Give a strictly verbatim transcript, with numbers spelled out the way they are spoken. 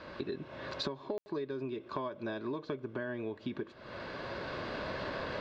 So hopefully it doesn't get caught in that. It looks like the bearing will keep it.